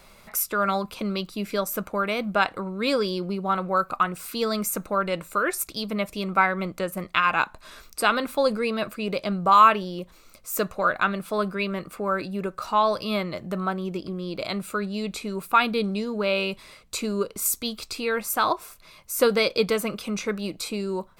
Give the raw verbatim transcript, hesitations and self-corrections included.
External can make you feel supported, but really we want to work on feeling supported first, even if the environment doesn't add up. So I'm in full agreement for you to embody support. I'm in full agreement for you to call in the money that you need and for you to find a new way to speak to yourself so that it doesn't contribute to